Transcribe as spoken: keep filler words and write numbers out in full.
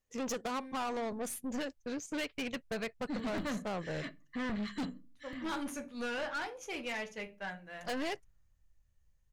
gidince daha pahalı olmasını ötürü sürekli gidip bebek bakım örtüsü alıyorum. Çok mantıklı. Aynı şey gerçekten de. Evet.